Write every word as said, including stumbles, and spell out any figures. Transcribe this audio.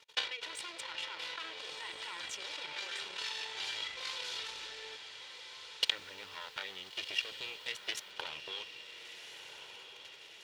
每周三早上八点半到九点播出。听众朋友您好，欢迎您继续收听 S B S 广播。